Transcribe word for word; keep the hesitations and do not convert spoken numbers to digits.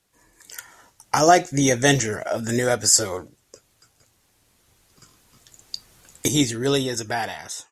I like the Avenger of the new episode. He's really is a badass.